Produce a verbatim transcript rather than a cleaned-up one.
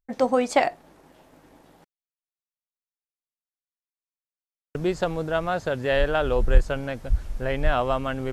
હોય છે। અરબી સમુદ્રમાં સર્જાયેલા લો પ્રેશરને લઈને હવામાન